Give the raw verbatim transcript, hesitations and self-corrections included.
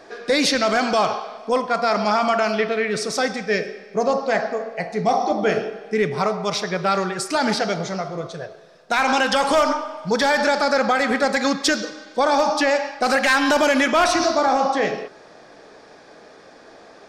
তেইশে নভেম্বর কলকাতার মহামডার্ন লিটারেরি সোসাইটিতে প্রদত্ত একটি বক্তব্যে তিনি ভারতবর্ষকে দারুল ইসলাম হিসাবে ঘোষণা করেছিলেন। তার মানে যখন মুজাহিদরা তাদের বাড়ি ভিটা থেকে উচ্ছেদ করা হচ্ছে, তাদেরকে আন্দামানে নির্বাসিত করা হচ্ছে,